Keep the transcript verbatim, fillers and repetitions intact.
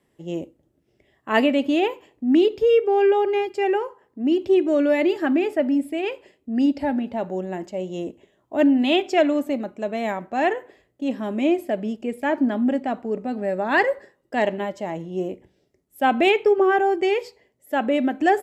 ये आगे देखिए, मीठी बोलो ने चलो। मीठी बोलो यानी हमें सभी से मीठा मीठा बोलना चाहिए। और ने चलो से मतलब है यहाँ पर कि हमें सभी के साथ नम्रतापूर्वक व्यवहार करना चाहिए। सबे तुम्हारो देश, सबे मतलब